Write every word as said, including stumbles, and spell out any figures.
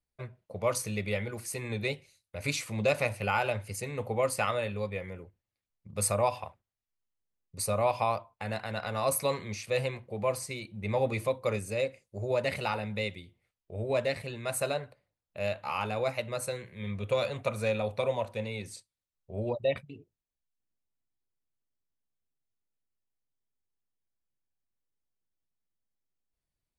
كوبارسي اللي بيعمله في سنه ده، مفيش في مدافع في العالم في سن كوبارسي عمل اللي هو بيعمله. بصراحة. بصراحة أنا أنا أنا أصلا مش فاهم كوبارسي دماغه بيفكر إزاي وهو داخل على مبابي، وهو داخل مثلا آه، على واحد مثلا من بتوع إنتر زي لوتارو مارتينيز، وهو داخل.